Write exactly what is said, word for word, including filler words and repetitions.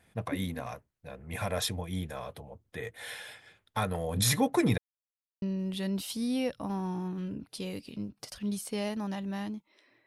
なんかいいな、あの見晴らしもいいなと思って、あの、地獄に Une jeune fille en... qui est qui est peut-être une lycéenne en Allemagne